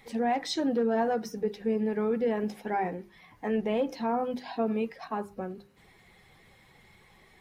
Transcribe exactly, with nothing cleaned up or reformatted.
Attraction develops between Rudy and Fran, and they taunt her meek husband.